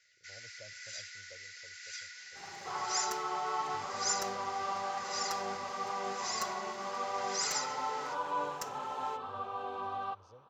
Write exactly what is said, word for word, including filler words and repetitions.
Warum ist es so interessant, eigentlich bei dir im Qualifikation?